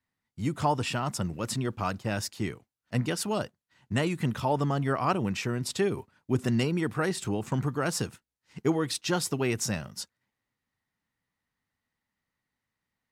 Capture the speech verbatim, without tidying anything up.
You call the shots on what's in your podcast queue. And guess what? Now you can call them on your auto insurance too with the Name Your Price tool from Progressive. It works just the way it sounds.